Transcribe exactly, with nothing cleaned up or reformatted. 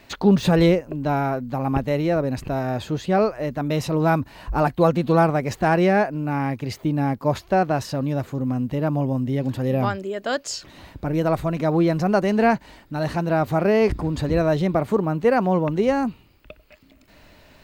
conseller de, de la matèria de benestar social. Eh, també saludam a l'actual titular d'aquesta àrea, na Cristina Costa, de Sa Unió de Formentera. Molt bon dia, consellera. Bon dia a tots. Per via telefònica avui ens han d'atendre Alejandra Ferrer, consellera de Gent per Formentera. Molt bon dia.